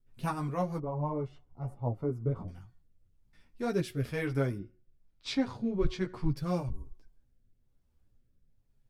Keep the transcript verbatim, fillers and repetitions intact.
که همراه باهاش از حافظ بخونم. یادش بخیر دایی، چه خوب و چه کوتاه بود.